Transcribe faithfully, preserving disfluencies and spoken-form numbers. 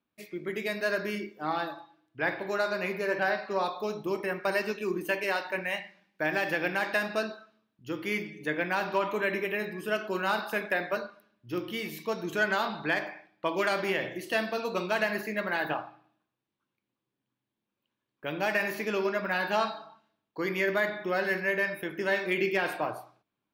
PPT के अंदर अभी ब्लैक पगोड़ा का नहीं दे रखा है, तो आपको दो टेम्पल है जो कि उड़ीसा के याद करने हैं। पहला जगन्नाथ टेम्पल जो कि जगन्नाथ गॉड को डेडिकेटेड है, दूसरा कोणार्क सन टेम्पल जो कि इसको दूसरा नाम ब्लैक पगोड़ा भी है। इस टेम्पल को गंगा डायनेस्टी ने बनाया था, गंगा डायनेस्टी के लोगों ने बनाया था, कोई near by twelve fifty five AD के आसपास।